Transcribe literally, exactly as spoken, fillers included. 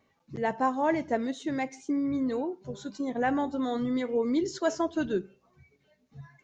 La parole est à Monsieur Maxime Minot, pour soutenir l'amendement numéro mille soixante-deux.